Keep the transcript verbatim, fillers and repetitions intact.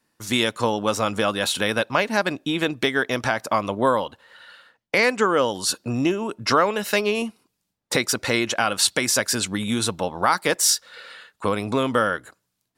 vehicle was unveiled yesterday that might have an even bigger impact on the world. Anduril's new drone thingy takes a page out of SpaceX's reusable rockets, quoting Bloomberg.